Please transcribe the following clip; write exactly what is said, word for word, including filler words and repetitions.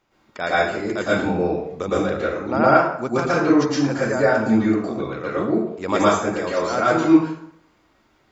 ቃቂ ቀድሞ በመደረጉና ወታደሮቹን ከዚያ እንዲርቁ በመደረጉ የማስጠንቀቂያው ስርዓቱም